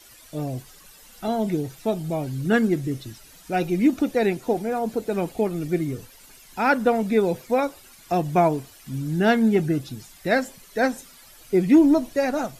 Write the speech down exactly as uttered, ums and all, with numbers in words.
Uh, I don't give a fuck about none of your bitches. Like, if you put that in court, man, I don't put that on court in the video. I don't give a fuck about none of your bitches. That's, that's, if you look that up,